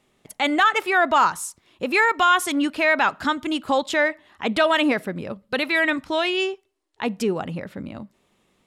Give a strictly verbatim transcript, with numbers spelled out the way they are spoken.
And not if you're a boss. If you're a boss and you care about company culture, I don't want to hear from you. But if you're an employee, I do want to hear from you.